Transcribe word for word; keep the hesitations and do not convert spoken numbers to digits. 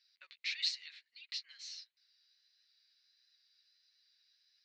Obtrusive neatness.